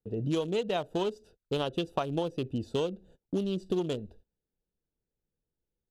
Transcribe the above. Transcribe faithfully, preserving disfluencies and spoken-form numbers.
Diomede a fost, în acest faimos episod, un instrument.